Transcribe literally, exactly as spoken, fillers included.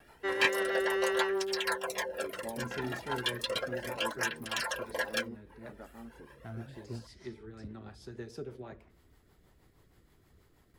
And it is, is really nice. So they're sort of like